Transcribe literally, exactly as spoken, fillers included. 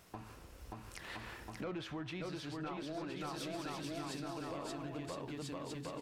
Notice where Jesus is not warning, Jesus is not warning,